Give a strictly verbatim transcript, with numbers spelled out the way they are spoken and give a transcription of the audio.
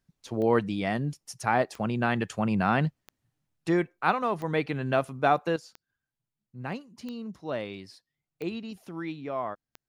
toward the end to tie it twenty-nine to twenty-nine. Dude, I don't know if we're making enough about this. nineteen plays, eighty-three yards,